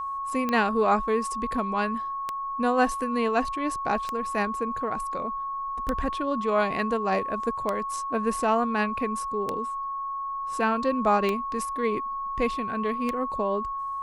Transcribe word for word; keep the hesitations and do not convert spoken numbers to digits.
See now who offers to become one. No less than the illustrious Bachelor Samson Carrasco, the perpetual joy and delight of the courts of the Salamancan schools. Sound in body, discreet, patient under heat or cold,